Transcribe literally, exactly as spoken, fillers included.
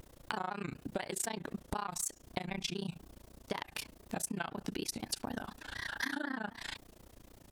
Um, but it's like Boss Energy Deck. That's not what the B stands for, though.